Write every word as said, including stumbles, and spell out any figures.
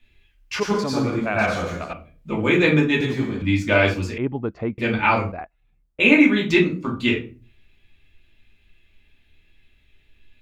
took some of the pass rushers out of it. The way they manipulated these guys was able to take them out of that. Andy Reid didn't forget